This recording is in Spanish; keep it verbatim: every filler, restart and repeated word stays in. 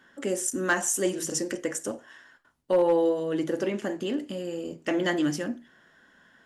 que es más la ilustración que el texto, o literatura infantil, eh, también animación.